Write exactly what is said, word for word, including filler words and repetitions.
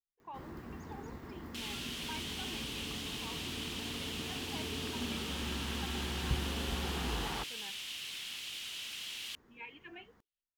E aí também